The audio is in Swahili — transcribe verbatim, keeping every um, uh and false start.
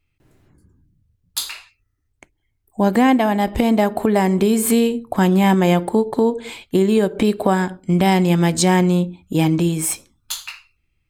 Waganda wanapenda kula ndizi kwa nyama ya kuku iliyopikwa ndani ya majani ya ndizi.